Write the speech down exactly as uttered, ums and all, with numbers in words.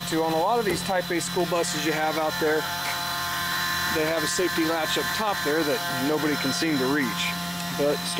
To on a lot of these Type A school buses you have out there, they have a safety latch up top there that nobody can seem to reach. But